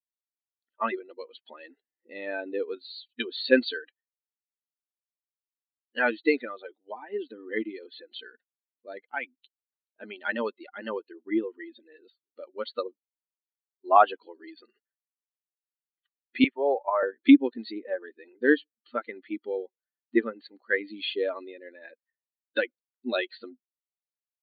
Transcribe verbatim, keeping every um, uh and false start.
I don't even know what was playing, and it was it was censored. And I was thinking, I was like, why is the radio censored? Like, I, I mean, I know what the I know what the real reason is, but what's the logical reason? People are people can see everything. There's fucking people doing some crazy shit on the internet, like like some